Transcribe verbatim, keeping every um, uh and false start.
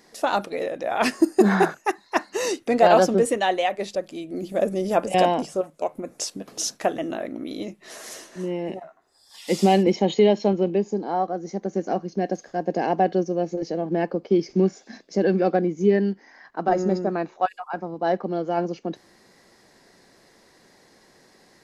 verabredet, ja. Ich bin gerade ja, auch so ein bisschen allergisch dagegen. Ich weiß nicht, ich habe jetzt ja. gerade nicht so Bock mit, mit Kalender irgendwie. Nee. Ja. Ich meine, ich verstehe das schon so ein bisschen auch. Also ich habe das jetzt auch, ich merke das gerade bei der Arbeit oder sowas, dass ich auch noch merke, okay, ich muss mich halt irgendwie organisieren, aber mm. ich möchte bei meinen Freunden auch einfach vorbeikommen und sagen so spontan,